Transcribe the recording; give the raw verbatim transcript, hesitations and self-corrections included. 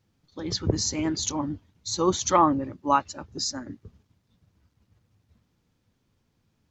place with a sandstorm so strong that it blots out the sun.